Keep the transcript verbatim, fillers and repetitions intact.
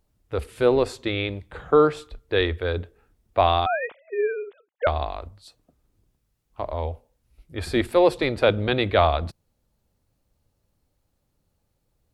the Philistine cursed David by his gods. Uh-oh. You see, Philistines had many gods.